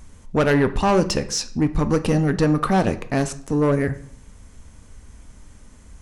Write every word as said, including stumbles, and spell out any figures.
"What are your politics, Republican or Democratic?" asked the lawyer.